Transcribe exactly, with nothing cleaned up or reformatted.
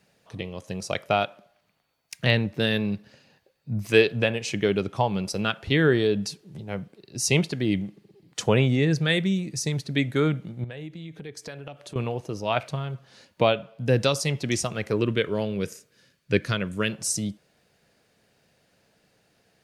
or things like that. And then the, then it should go to the Commons. And that period, you know, seems to be twenty years maybe, seems to be good. Maybe you could extend it up to an author's lifetime. But there does seem to be something a little bit wrong with the kind of rent seek